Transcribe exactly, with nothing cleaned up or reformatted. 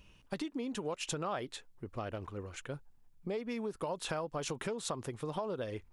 "I did mean to watch tonight," replied Uncle Eroshka. "Maybe with God's help I shall kill something for the holiday.